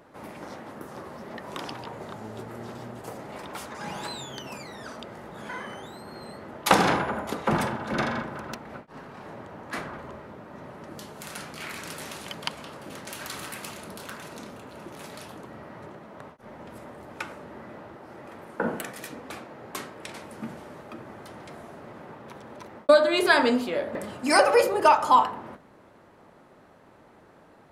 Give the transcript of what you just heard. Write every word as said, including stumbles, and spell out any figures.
You're the reason I'm in here. You're the reason we got caught.